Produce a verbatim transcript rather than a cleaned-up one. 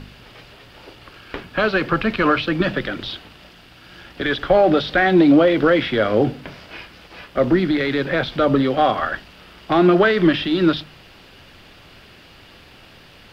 has a particular significance. It is called the standing wave ratio, abbreviated S W R. On the wave machine, the